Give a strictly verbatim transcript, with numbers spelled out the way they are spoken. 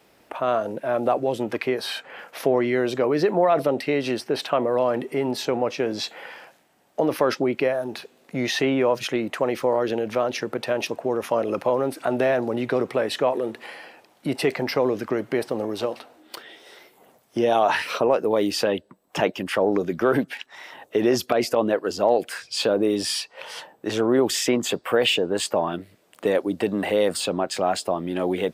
pan. Um, that wasn't the case four years ago. Is it more advantageous this time around in so much as on the first weekend you see obviously twenty-four hours in advance your potential quarter-final opponents, and then when you go to play Scotland, you take control of the group based on the result? Yeah, I like the way you say take control of the group. It is based on that result. So there's there's a real sense of pressure this time that we didn't have so much last time. You know, we had